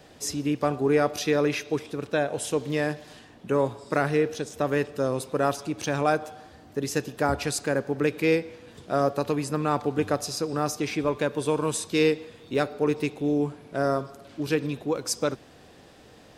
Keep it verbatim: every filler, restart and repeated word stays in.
C D pan Gurria přijel již po čtvrté osobně do Prahy představit hospodářský přehled, který se týká České republiky. Tato významná publikace se u nás těší velké pozornosti jak politiků, úředníků, expertů.